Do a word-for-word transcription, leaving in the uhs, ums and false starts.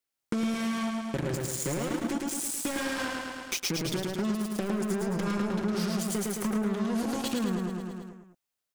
Розсердився, що я тут сам з вами дружуся з королевою.